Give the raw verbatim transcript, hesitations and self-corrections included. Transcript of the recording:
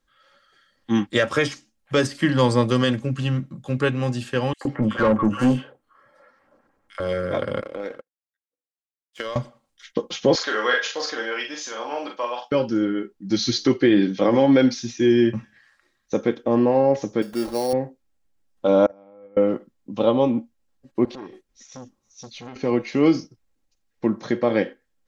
Mm. Et après, je bascule dans un domaine compli- complètement différent qui me plaît un peu plus. Euh, ah, ouais. Tu vois? Je pense que ouais, je pense que la meilleure idée, c'est vraiment de ne pas avoir peur de, de se stopper. Vraiment, même si c'est, ça peut être un an, ça peut être deux ans. Euh, euh, vraiment, ok. Si, si tu veux faire autre chose, faut le préparer.